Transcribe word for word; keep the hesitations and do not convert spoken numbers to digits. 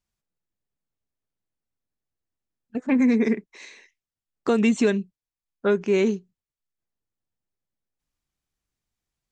Condición. Ok.